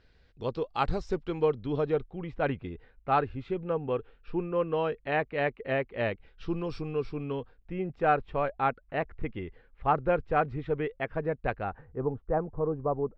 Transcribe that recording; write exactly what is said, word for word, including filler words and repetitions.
গত আঠাশ সেপ্টেম্বর দুহাজার কুড়ি তারিখে তার হিসেব নম্বর শূন্য নয় এক এক এক এক শূন্য শূন্য শূন্য তিন চার ছয় আট এক থেকে ফার্দার চার্জ হিসেবে এক হাজার টাকা এবং স্ট্যাম্প খরচ বাবদ